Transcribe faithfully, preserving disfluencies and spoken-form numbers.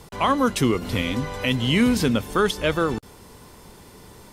Armor to obtain and use in the first ever